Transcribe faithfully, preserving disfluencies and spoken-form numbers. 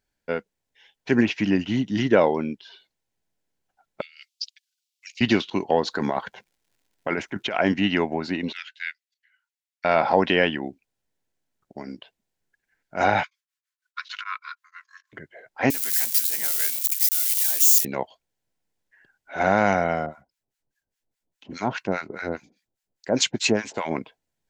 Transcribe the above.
äh, ziemlich viele Lie Lieder und Videos draus gemacht. Weil es gibt ja ein Video, wo sie ihm sagt, äh, How dare you? Und äh, eine bekannte Sängerin, äh, wie heißt sie noch? Ah, die macht da äh, ganz speziellen Sound.